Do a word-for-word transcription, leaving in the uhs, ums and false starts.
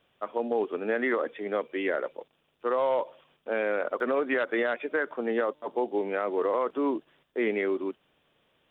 အခုမဟုတ်ဆိုနည်းနည်းလေးတော့အချိန်တော့ပေးရတာပေါ့ဆိုတော့အဲကျွန်တော်တို့ကတရား၈၉ယောက်ပုဂ္ဂိုလ်များကိုတော့သူအိမ်တွေကိုသူ